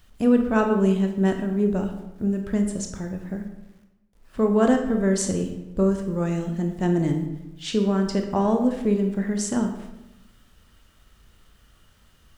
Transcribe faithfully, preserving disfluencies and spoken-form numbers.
it would probably have met a rebuff from the princess part of her. For what a perversity, both royal and feminine, she wanted all the freedom for herself.